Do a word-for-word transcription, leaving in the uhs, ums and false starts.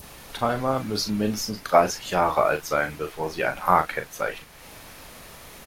Oldtimer müssen mindestens dreißig Jahre alt sein, bevor sie ein H kennzeichnen.